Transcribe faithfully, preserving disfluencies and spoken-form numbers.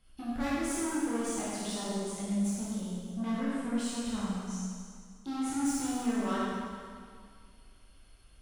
In practicing our voice exercises and in speaking, never force your tones. Ease must be your one.